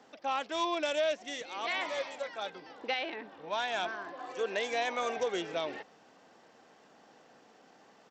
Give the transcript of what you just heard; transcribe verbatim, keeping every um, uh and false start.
काटू नरेश की आपने अभी तक काटू गए हैं वहाँ आप हाँ। जो नहीं गए मैं उनको भेज रहा हूँ।